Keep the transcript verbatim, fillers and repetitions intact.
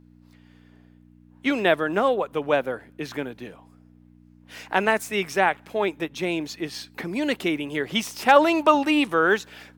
You never know what the weather is going to do. And that's the exact point that James is communicating here. He's telling believers,